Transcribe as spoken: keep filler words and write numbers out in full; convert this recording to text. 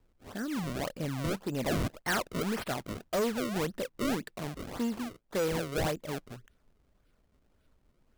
somewhat and lifting it up out in the stopper. Over went the ink on Susan's fair white apron.